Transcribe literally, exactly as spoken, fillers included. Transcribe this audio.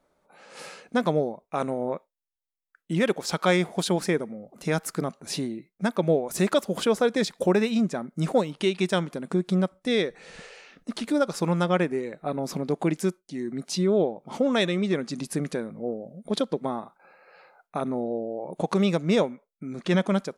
なんかもうあのいわゆるこう社会保障制度も手厚くなったし、なんかもう生活保障されてるし、これでいいんじゃん、日本イケイケじゃんみたいな空気になって、で結局なんかその流れであのその独立っていう道を、本来の意味での自立みたいなのをこうちょっとまああの国民が目を向けなくなっちゃっ